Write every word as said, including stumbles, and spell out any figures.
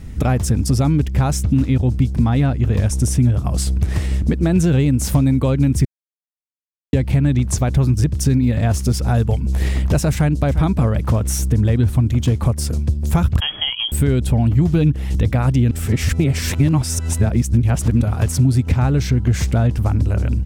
dreizehn zusammen mit Carsten Aerobik-Meyer ihre erste Single raus. Mit Mense Rehns von den Goldenen Kennedy zweitausendsiebzehn ihr erstes Album. Das erscheint bei Pampa Records, dem Label von D J Kotze. Fachpresse Feuilleton jubeln, der Guardian für Schwerschgenoss, der ist in Jastimda als musikalische Gestaltwandlerin.